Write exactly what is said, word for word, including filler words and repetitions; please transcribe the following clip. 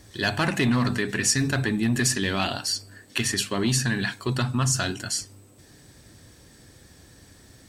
La parte norte presenta pendientes elevadas, que se suavizan en las cotas más altas.